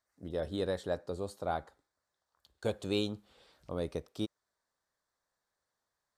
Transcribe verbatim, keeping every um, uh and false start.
ugye híres lett az osztrák kötvény, amelyiket ki